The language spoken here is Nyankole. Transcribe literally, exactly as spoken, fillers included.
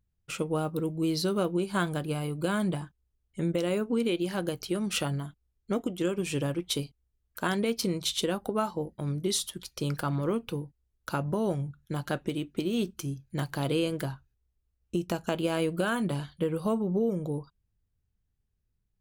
Obwosho bwa burugwizooba bw'ihanga rya Uganda, embeera y'obwire eri ahagati y'omushana n'okugira orujura rukye, kandi eki nikikira kubaho omu disitulikiti nka Moroto, Kabong na Kapiripiriti na Karenga. Itaka rya Uganda ririho obubungo